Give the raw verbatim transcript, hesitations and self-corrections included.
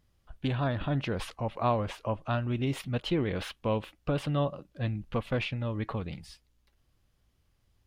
behind hundreds of hours of unreleased materials, both personal and professional recordings.